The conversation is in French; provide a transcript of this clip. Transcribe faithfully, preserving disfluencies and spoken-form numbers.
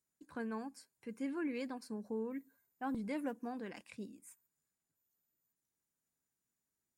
prenante peut évoluer dans son rôle lors du développement de la crise.